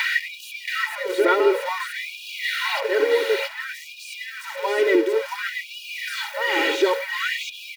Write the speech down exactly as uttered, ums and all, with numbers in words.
Sound everyone that mine and do mine shall